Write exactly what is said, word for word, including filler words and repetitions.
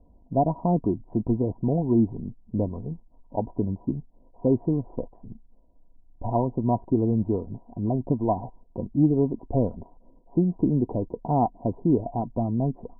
that a hybrid should possess more reason, memory, obstinacy, social reflection, powers of muscular endurance, and length of life than either of its parents seems to indicate that art has here outdone nature.